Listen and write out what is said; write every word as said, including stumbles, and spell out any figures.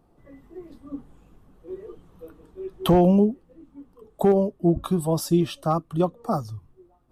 Tom com o que você está preocupado?